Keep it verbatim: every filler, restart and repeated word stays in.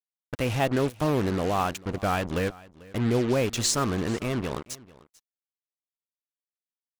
They had no phone in the lodge where the guide lived, and no way to summon an ambulance.